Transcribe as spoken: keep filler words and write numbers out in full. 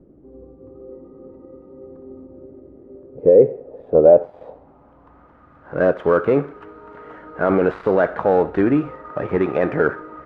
Okay, so that's that's working. Now I'm going to select Call of Duty by hitting enter.